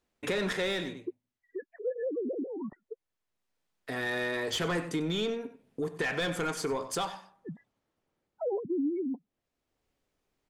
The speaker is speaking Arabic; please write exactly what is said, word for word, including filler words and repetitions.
كائن خيالي آه شبه التنين والتعبان في نفس الوقت، صح؟